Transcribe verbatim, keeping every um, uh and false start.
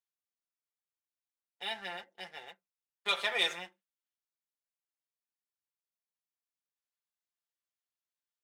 Uhum, uhum. Pior que é mesmo.